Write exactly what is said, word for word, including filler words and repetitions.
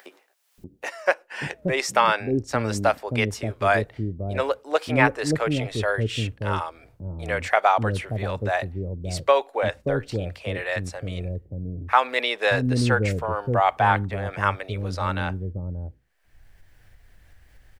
based on some of the stuff we'll get to. But, you know, looking at this coaching search, um, you know, Trev Alberts revealed that he spoke with thirteen candidates. I mean, how many the, the search firm brought back to him, how many was on a